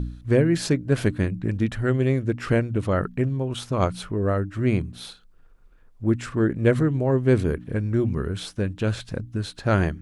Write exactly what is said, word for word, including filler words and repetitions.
very significant in determining the trend of our inmost thoughts were our dreams, which were never more vivid and numerous than just at this time.